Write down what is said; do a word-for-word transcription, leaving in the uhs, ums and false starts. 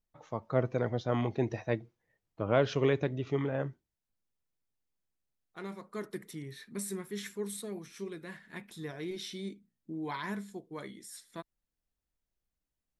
فكرت انك مثلا ممكن تحتاج تغير شغلتك دي في يوم من الايام؟ انا فكرت كتير بس مفيش فرصة، والشغل ده اكل عيشي وعارفه كويس.